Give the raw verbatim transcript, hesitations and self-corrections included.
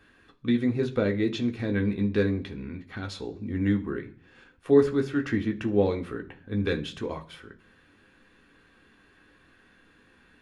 leaving his baggage and cannon in Dennington Castle, near Newbury, forthwith retreated to Wallingford, and thence to Oxford.